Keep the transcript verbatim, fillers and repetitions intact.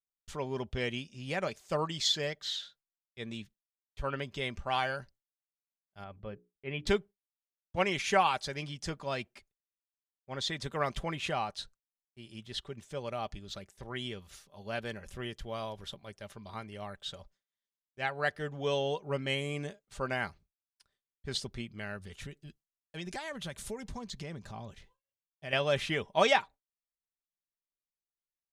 for a little bit. He, he had like thirty-six in the tournament game prior. Uh, but and he took plenty of shots. I think he took like, I want to say he took around twenty shots. He, he just couldn't fill it up. He was like three of eleven or three of twelve or something like that from behind the arc. So that record will remain for now. Pistol Pete Maravich. I mean, the guy averaged like forty points a game in college at L S U. Oh, yeah.